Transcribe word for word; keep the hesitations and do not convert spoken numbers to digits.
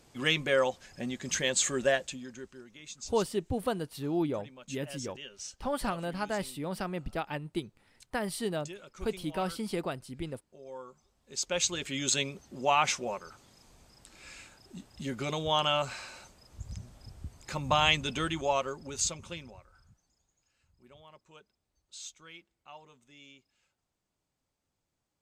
grain barrel, and you can transfer that to your drip irrigation system. 或是部分的植物油、椰子油，通常呢，它在使用上面比较安定，但是呢，会提高心血管疾病的。Or especially if you're using wash water, you're going to want to combine the dirty water with some clean water. We don't want to put straight out of the